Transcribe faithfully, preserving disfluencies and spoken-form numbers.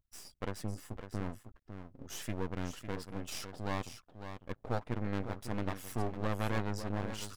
parece um foguetão, os fila brancos parecem muito chocolate, a qualquer momento vai começar a mandar fogo, lá varedas enormes de